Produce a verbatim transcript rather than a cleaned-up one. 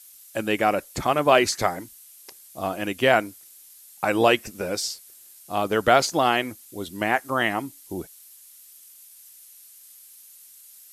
and they got a ton of ice time. Uh, and again, I liked this. Uh, their best line was Matt Graham, who